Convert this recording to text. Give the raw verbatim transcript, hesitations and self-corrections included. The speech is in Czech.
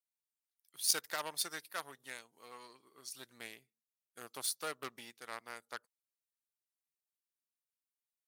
Setkávám se teďka hodně, uh, s lidmi, eh, to s to je blbý teda, ne tak